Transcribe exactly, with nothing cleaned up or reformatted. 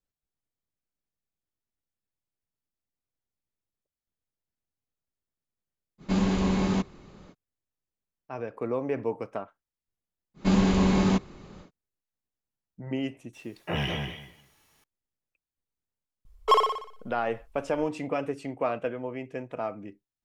Vabbè, Colombia e Bogotà, mitici. Dai, facciamo un cinquanta e cinquanta, abbiamo vinto entrambi.